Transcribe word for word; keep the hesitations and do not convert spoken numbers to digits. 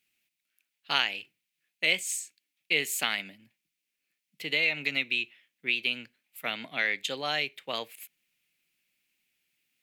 Hi, this is Simon. Today I'm going to be reading from our July twelfth